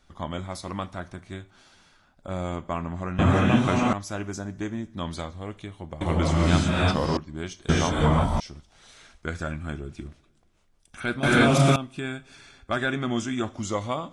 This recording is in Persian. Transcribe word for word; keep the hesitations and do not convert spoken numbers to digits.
کامل هست. حالا من تک تک برنامه ها رو نمی‌دونم، خواهش می‌کنم سری بزنید ببینید نامزدها رو که خب به حال به زودی هم چهار اردیبهشت اعلام خواهد شد. بهترین های رادیو. خدمت عرض کنم که برگردیم به موضوع یاکوزاها.